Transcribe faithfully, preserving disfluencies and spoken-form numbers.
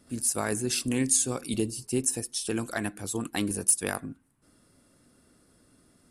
beispielsweise schnell zur Identitätsfeststellung einer Person eingesetzt werden.